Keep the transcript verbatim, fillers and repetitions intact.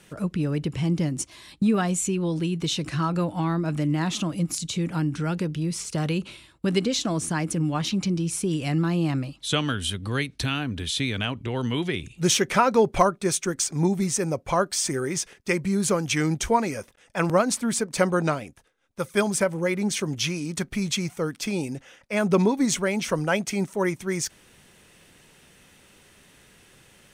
for opioid dependence. U I C will lead the Chicago arm of the National Institute on Drug Abuse study, with additional sites in Washington, D C and Miami. Summer's a great time to see an outdoor movie. The Chicago Park District's Movies in the Park series debuts on June twentieth and runs through September ninth. The films have ratings from G to P G thirteen, and the movies range from nineteen forty-three's